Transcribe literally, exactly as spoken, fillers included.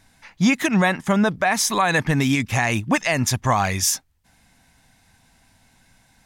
You can rent from the best lineup in the U K with Enterprise.